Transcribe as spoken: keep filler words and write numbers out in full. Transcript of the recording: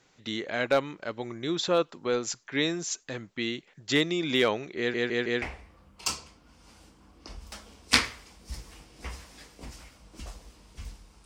D Adam এবং new south Wales Greens MP jenny Leong এর এর